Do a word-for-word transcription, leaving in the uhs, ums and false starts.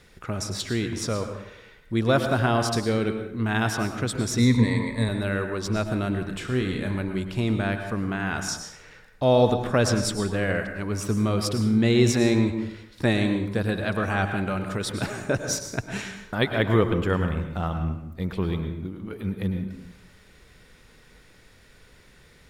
across the street. So we left the house to go to Mass on Christmas evening, and there was nothing under the tree. And when we came back from Mass, all the presents were there. It was the most amazing thing that had ever happened on Christmas. I, I grew up in Germany, um, including in, in